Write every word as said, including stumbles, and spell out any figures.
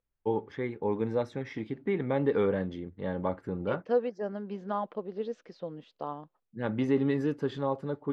O şey organizasyon şirketi değilim. Ben de öğrenciyim yani E baktığında. tabii canım, biz ne yapabiliriz ki sonuçta? Yani biz elimizi taşın altına